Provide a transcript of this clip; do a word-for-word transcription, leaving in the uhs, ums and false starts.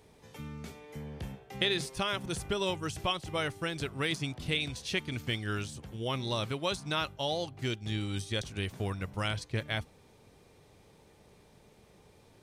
It is time for the Spillover, sponsored by our friends at Raising Cane's Chicken Fingers. One love. It was not all good news yesterday for Nebraska. After